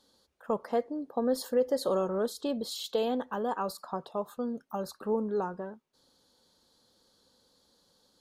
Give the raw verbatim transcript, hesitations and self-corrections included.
Kroketten, Pommes frites oder Rösti bestehen alle aus Kartoffeln als Grundlage.